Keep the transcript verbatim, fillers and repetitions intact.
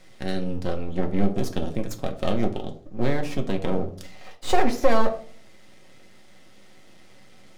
and um, your view of this, because I think it's quite valuable. Where should they go? Sure. So